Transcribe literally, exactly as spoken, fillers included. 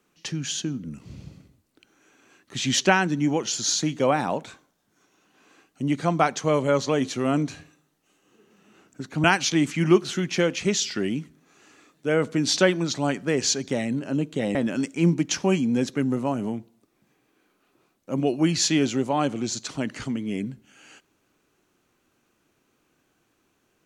too soon. Because you stand and you watch the sea go out, and you come back twelve hours later, and actually, if you look through church history, there have been statements like this again and again, and in between there's been revival. And what we see as revival is the tide coming in.